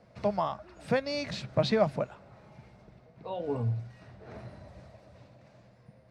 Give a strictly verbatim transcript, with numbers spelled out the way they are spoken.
Toma Fénix, pasiva afuera. Oh, bueno.